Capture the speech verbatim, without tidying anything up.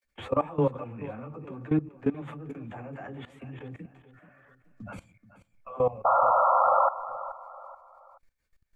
بصراحة هو كان يعني أنا كنت قدامي قدامي فترة الامتحانات عادي في السنين اللي فاتت. بس اه